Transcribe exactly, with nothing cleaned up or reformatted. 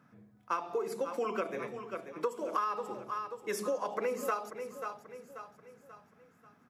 आपको इसको फुल कर देना है। दोस्तों आप इसको अपने हिसाब से